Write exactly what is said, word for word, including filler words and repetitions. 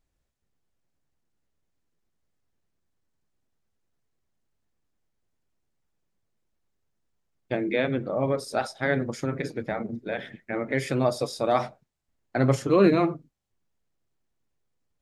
كان جامد اه، بس احسن حاجه ان برشلونه كسبت يا عم في الاخر، يعني ما كانش ناقصه الصراحه. انا برشلوني اه.